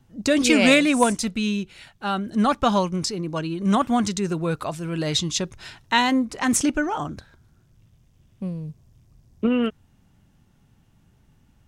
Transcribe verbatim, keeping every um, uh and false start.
Don't you yes. really want to be um, not beholden to anybody, not want to do the work of the relationship and, and sleep around? Mm. Mm.